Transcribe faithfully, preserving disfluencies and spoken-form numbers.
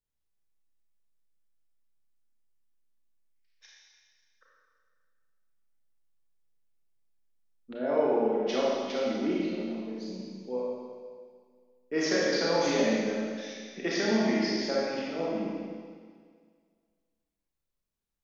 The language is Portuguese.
Não é o John, Johnny Wick, alguma coisa assim? Pô, esse, esse eu não vi ainda. Esse eu não vi, sinceramente não vi.